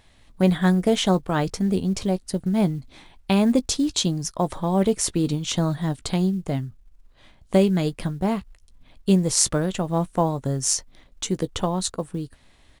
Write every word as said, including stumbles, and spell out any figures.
when hunger shall brighten the intellect of men, and the teachings of hard experience shall have tamed them. They may come back, in the spirit of our fathers, to the task of recall.